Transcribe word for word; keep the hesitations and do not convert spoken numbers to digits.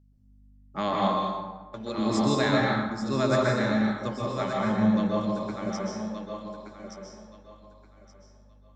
اه اه. طب والاسطوره يا عم، الاسطوره ده كان تحفه بتاع محمد رمضان برضه في الحرس.